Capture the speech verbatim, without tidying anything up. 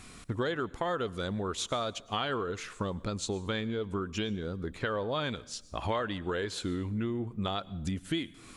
The greater part of them were Scotch-Irish from Pennsylvania, Virginia, the Carolinas, a hardy race who knew not defeat.